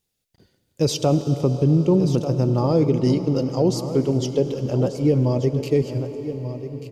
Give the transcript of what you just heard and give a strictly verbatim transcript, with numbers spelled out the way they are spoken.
Es stand in Verbindung mit einer nahegelegenen Ausbildungsstätte in einer ehemaligen Kirche.